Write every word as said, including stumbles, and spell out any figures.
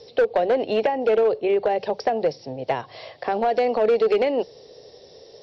수도권은 이 단계로 일괄 격상됐습니다. 강화된 거리 두기는